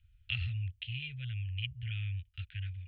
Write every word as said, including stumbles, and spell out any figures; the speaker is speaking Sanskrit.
अहं केवलं निद्राम् अकरवम्।